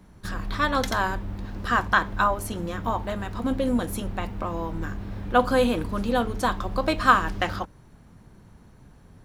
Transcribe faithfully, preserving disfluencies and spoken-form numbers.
ค่ะถ้าเราจะผ่าตัดเอาสิ่งนี้ออกได้ไหมเพราะมันเป็นเหมือนสิ่งแปลกปลอมอะเราเคยเห็นคนที่เรารู้จักเขาก็ไปผ่าแต่เขา